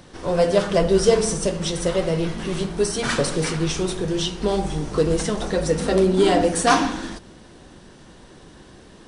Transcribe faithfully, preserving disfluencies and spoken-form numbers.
On va dire que la deuxième, c'est celle où j'essaierai d'aller le plus vite possible, parce que c'est des choses que logiquement vous connaissez, en tout cas vous êtes familier avec ça.